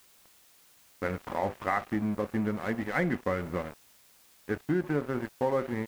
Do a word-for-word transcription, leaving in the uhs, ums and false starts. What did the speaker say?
Seine Frau fragt ihn, was ihm denn eigentlich eingefallen sei. Er fühlte, dass er sich vorläufig